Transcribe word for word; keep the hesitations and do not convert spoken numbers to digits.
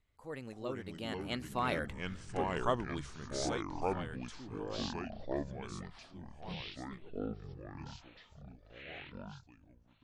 Accordingly loaded again loaded and fired. And fired. Probably from excitement. Probably from excitement.